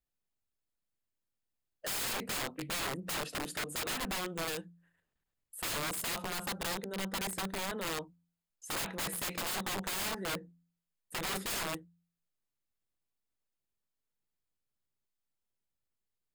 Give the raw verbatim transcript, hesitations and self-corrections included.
Tópico, então estamos todos aguardando, né? Se não, só a fumaça branca ainda não apareceu aqui, não. Será que vai ser que nem a Conclave? Você viu o filme?